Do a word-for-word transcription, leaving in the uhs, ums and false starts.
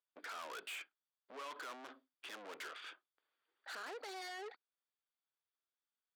College. Welcome, Kim Woodruff. Hi there.